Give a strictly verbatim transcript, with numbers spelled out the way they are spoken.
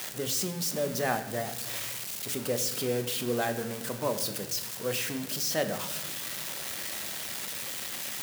There seems no doubt that if he gets scared, he will either make a bolt of it or shrink his head off.